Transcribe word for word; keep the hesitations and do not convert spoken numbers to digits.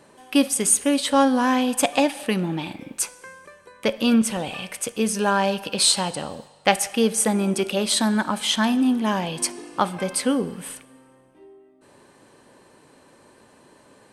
gives a spiritual light every moment. The intellect is like a shadow that gives an indication of shining light of the truth.